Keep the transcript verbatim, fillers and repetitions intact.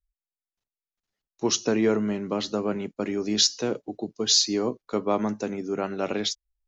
Posteriorment va esdevenir periodista, ocupació que va mantenir durant la resta de la seva vida.